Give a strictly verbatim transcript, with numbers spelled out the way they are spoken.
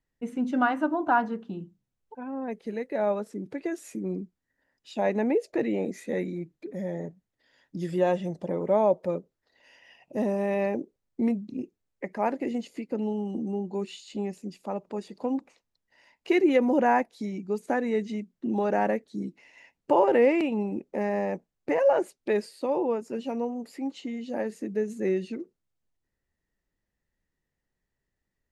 Me senti mais à vontade aqui. Ah, que legal, assim, porque assim, Chay, na minha experiência aí, é, de viagem para a Europa, é, me- é claro que a gente fica num, num gostinho assim de fala, poxa, como que- queria morar aqui, gostaria de morar aqui. Porém, é, pelas pessoas, eu já não senti já esse desejo.